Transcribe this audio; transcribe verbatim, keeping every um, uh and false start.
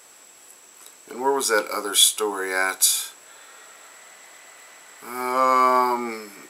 And where was that other story at? Um,